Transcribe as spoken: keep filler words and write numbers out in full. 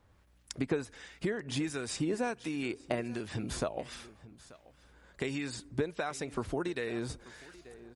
Because here Jesus, he is at the end of himself. Okay, he's been fasting for forty days.